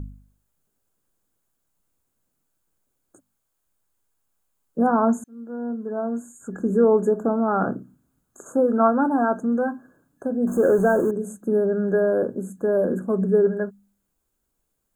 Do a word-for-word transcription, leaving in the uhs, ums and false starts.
Ya aslında biraz sıkıcı olacak ama şey normal hayatımda tabii ki özel ilişkilerimde işte hobilerimde